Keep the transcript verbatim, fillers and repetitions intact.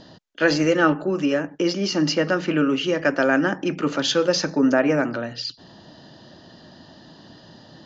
Resident a Alcúdia, és llicenciat en Filologia Catalana i professor de secundària d'anglès.